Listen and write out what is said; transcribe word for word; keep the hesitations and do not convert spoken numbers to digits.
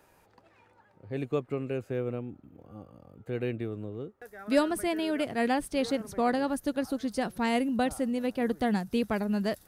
ഹെലികോപ്റ്ററിന്റെ സേവനം തേടേണ്ടി വന്നത്. വ്യോമസേനയുടെ റഡാർ സ്റ്റേഷൻ, സ്ഫോടക വസ്തുക്കൾ സൂക്ഷിച്ച ഫയറിംഗ് ബർഡ്സ് എന്നിവയ്ക്കടുത്താണ് തീ പടർന്നത്.